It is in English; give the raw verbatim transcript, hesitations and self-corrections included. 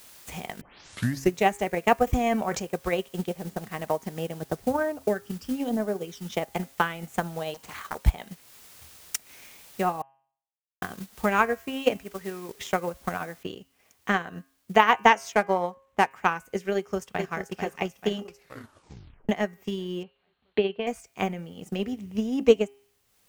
him. Do you suggest I break up with him or take a break and give him some kind of ultimatum with the porn, or continue in the relationship and find some way to help him? Y'all, um, pornography and people who struggle with pornography, um, that, that struggle, that cross is really close to my heart, because I think one of the biggest enemies, maybe the biggest